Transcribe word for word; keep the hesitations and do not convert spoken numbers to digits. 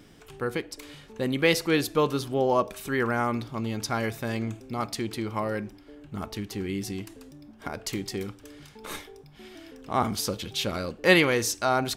Perfect. Then you basically just build this wool up three around on the entire thing. Not too, too hard. Not too, too easy. Had too, too. Oh, I'm such a child. Anyways, uh, I'm just